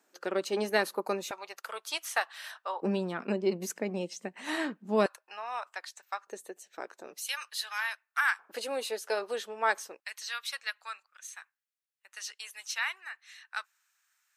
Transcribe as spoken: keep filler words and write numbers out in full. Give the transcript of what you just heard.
Короче, я не знаю, сколько он еще будет крутиться у меня, надеюсь, бесконечно. Вот, но так что факт остается фактом. Всем желаю... А, почему еще я сказала, выжму максимум? Это же вообще для конкурса. Это же изначально